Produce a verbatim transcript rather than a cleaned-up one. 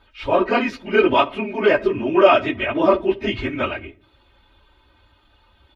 সরকারি স্কুলের বাথরুমগুলো এত নোংরা যে ব্যবহার করতেই ঘেন্না লাগে।